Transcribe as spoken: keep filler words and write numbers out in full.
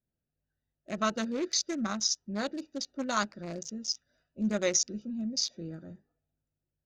Er war der höchste Mast nördlich des Polarkreises in der westlichen Hemisphäre.